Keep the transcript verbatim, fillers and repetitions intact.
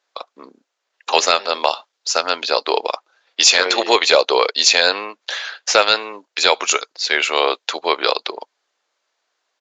嗯，投三分吧，三分比较多吧。以前突破比较多，以前三分比较不准，所以说突破比较多。